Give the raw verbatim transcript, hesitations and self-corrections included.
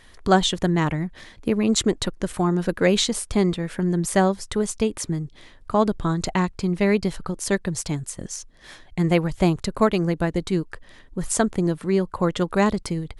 blush of the matter, the arrangement took the form of a gracious tender from themselves to a statesman called upon to act in very difficult circumstances, and they were thanked accordingly by the Duke, with something of real cordial gratitude,